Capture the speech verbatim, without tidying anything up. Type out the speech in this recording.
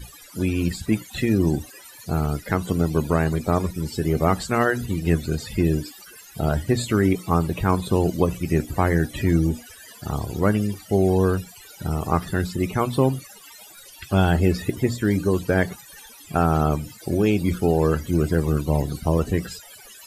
we speak to uh, Councilmember Brian McDonald from the City of Oxnard. He gives us his uh, history on the council, what he did prior to uh, running for uh, Oxnard City Council. Uh, his history goes back um, way before he was ever involved in politics.